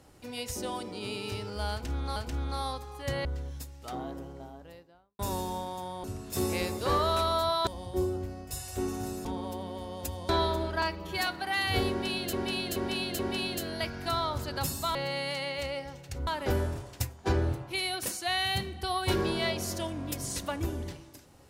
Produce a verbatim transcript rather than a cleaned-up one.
I miei sogni la, no- la notte, parlare d'amore ed ora che avrei mil, mil, mil, mille cose da fare, io sento i miei sogni svanire